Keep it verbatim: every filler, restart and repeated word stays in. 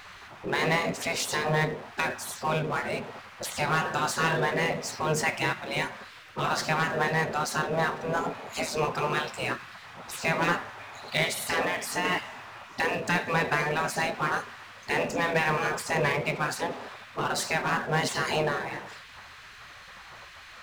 मैंने fifth standard तक school पढ़ी। उसके बाद दो साल मैंने स्कूल से गैप लिया और उसके बाद मैंने दो साल में अपना हिफ्ज़ मुकम्मल किया। उसके बाद एट्थ स्टैंडर्ड से टेंथ तक मैं बैंगलोर से ही पढ़ा। टेंथ में मेरे मार्क्स थे नाइन्टी परसेंट और उसके बाद मैं शाहीन आ गया।